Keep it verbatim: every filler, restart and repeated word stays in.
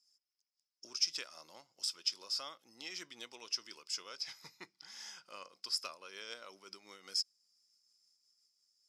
Určite áno, osvedčila sa. Nie, že by nebolo čo vylepšovať. To stále je a uvedomujeme si